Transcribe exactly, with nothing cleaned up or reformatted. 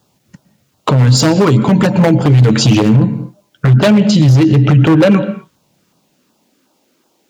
Quand le cerveau est complètement privé d'oxygène, le terme utilisé est plutôt l'ano.